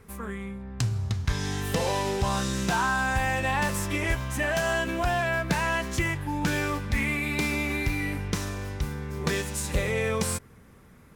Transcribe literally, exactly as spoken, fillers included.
free. For one night at Skipton, where magic will be, with tales